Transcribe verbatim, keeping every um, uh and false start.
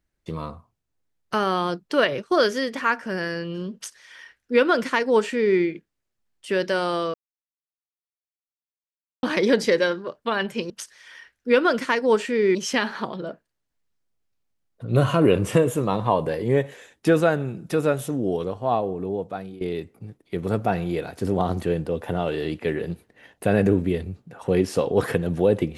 行吗？呃，对，或者是他可能原本开过去，觉得后来又觉得不不然停，原本开过去一下好了。那他人真的是蛮好的欸，因为就算就算是我的话，我如果半夜也不算半夜啦，就是晚上九点多看到有一个人站在路边挥手，我可能不会停